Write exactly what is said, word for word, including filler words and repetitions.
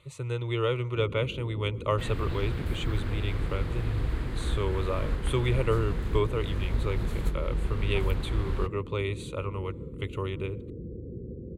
Yes, and then we arrived in Budapest and we went our separate ways because she was meeting friends and so was I. So we had our both our evenings. Like uh, for me, I went to a burger place. I don't know what Victoria did.